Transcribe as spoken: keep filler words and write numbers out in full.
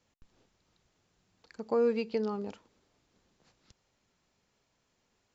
какой у вики номер